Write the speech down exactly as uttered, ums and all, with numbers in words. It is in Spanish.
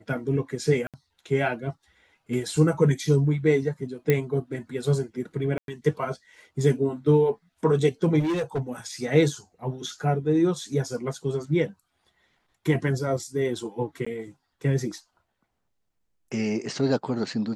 comentando lo que sea que haga. Es una conexión muy bella que yo tengo, me empiezo a sentir primeramente paz y segundo, proyecto mi vida como hacia eso, a buscar de Dios y hacer las cosas bien. ¿Qué pensás de eso o qué, qué decís? Eh, estoy de acuerdo, sin duda